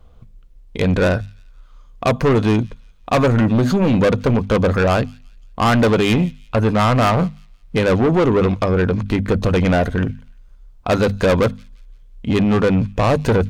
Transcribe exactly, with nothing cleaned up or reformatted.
என்றார். அப்பொழுது அவர்கள் மிகவும் வருத்தமுற்றவர்களாய், ஆண்டவரே, அது நானா என ஒவ்வொருவரும் அவரிடம் கேட்கத் தொடங்கினார்கள். அதற்கு அவர், என்னுடன் பாத்திரத்தை